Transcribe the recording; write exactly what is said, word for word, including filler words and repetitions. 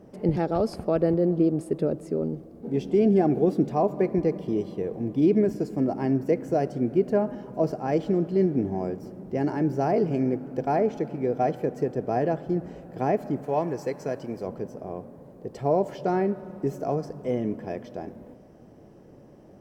in herausfordernden Lebenssituationen. Wir stehen hier am großen Taufbecken der Kirche. Umgeben ist es von einem sechsseitigen Gitter aus Eichen- und Lindenholz. Der an einem Seil hängende, dreistöckige, reich verzierte Baldachin greift die Form des sechsseitigen Sockels auf. Der Taufstein ist aus Elmkalkstein.